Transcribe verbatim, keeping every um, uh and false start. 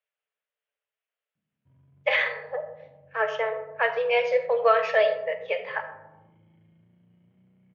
好像好像应该是风光摄影的天堂。